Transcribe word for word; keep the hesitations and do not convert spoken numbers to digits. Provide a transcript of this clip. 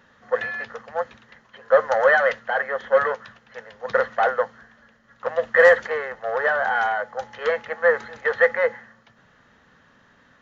político. ¿Cómo chingados me voy a aventar yo solo sin ningún respaldo? ¿Cómo crees que me voy a... a ¿con quién? ¿Quién me...? Yo sé que